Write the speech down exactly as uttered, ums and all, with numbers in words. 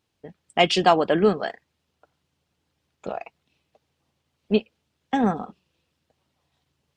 来指导我的论文。对，你，嗯。